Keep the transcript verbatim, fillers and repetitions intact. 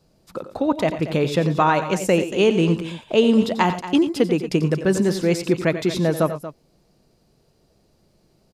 court application by S A Airlink aimed at interdicting the business rescue practitioners of